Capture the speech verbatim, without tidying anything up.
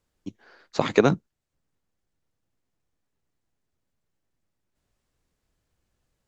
صح كده؟